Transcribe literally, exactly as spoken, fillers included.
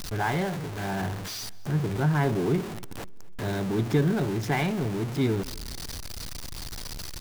hồi nãy á, là nó cũng có hai buổi, à, buổi chính là buổi sáng và buổi chiều.